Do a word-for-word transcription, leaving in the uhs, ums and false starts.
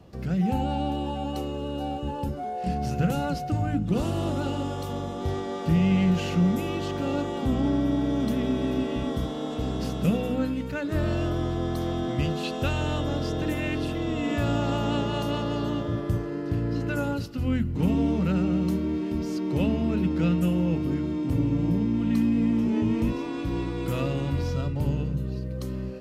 Каян, здравствуй, город, ты шумишь, как улей. Столько лет мечтал о встрече я. Здравствуй, город, сколько новых улиц. Комсомольск,